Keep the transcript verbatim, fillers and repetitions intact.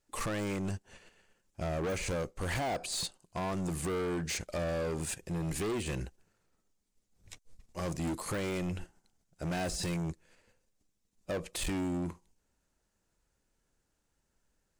Ukraine, uh, Russia perhaps on the verge of an invasion of the Ukraine, amassing up to